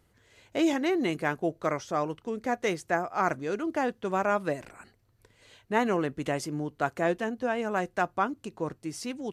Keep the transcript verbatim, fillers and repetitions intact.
Eihän ennenkään kukkarossa ollut kuin käteistä arvioidun käyttövaran verran. Näin ollen pitäisi muuttaa käytäntöä ja laittaa pankkikortti sivu